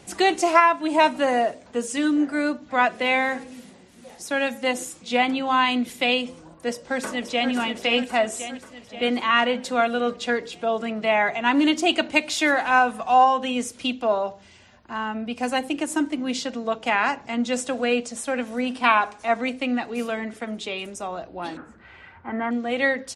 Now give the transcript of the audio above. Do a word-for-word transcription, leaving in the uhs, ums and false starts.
It's good to have, we have the, the Zoom group brought there, sort of this genuine faith, this person of genuine faith has been added to our little church building there. And I'm going to take a picture of all these people um, because I think it's something we should look at and just a way to sort of recap everything that we learned from James all at once. And then later